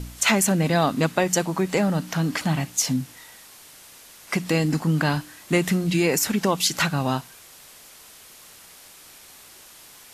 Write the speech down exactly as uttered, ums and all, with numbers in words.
차에서 내려 몇 발자국을 떼어놓던 그날 아침. 그때 누군가 내 등 뒤에 소리도 없이 다가와